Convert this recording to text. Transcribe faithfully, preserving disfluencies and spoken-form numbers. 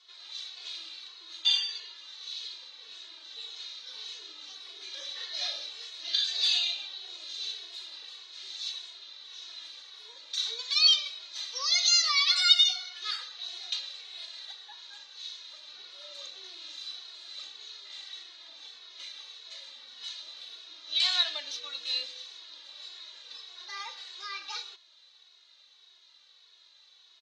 ஸ்கூலுக்கு